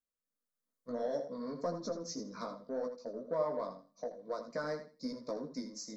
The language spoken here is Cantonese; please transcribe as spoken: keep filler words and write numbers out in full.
我五分鐘前行過土瓜灣鴻運街，見到電視